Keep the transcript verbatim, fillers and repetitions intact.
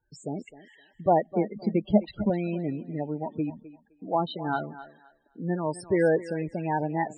percent. But it, to be kept clean, and you know, we won't be washing our mineral spirits or anything out in that